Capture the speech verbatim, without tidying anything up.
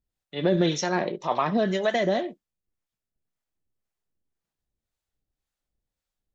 thì bên mình sẽ lại thoải mái hơn những vấn đề đấy.